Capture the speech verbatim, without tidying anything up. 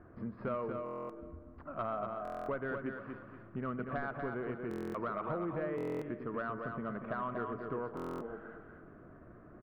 And so, uh, whether it's, you know, in the past, whether if it's around a holy day, if it's around something on the calendar, historical,